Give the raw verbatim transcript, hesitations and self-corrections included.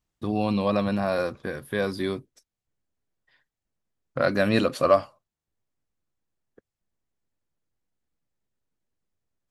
دهون ولا منها في- فيها زيوت. فجميلة بصراحة.